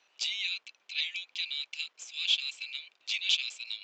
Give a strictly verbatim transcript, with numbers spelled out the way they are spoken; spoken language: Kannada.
ಜಿಯಾತ್ ತ್ರೈಲೋಕ್ಯನಾಥ ಸ್ವಶಾಸನಂ ಜಿನಶಾಸನಂ